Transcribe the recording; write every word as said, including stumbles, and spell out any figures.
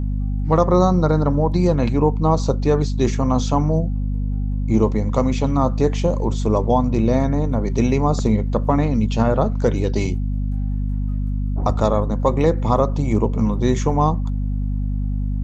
વડાપ્રધાન નરેન્દ્ર મોદી અને યુરોપના સત્યાવીસ દેશોના સમૂહ યુરોપિયન કમિશનના અધ્યક્ષ ઉર્સુલા વોન દી લેયને નવી દિલ્હીમાં સંયુક્તપણે એની જાહેરાત કરી હતી. આ કરારને પગલે ભારતથી યુરોપિયન દેશોમાં